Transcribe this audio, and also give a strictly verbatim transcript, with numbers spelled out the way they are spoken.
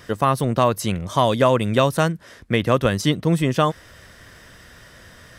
发送到井号一零一三，每条短信通讯商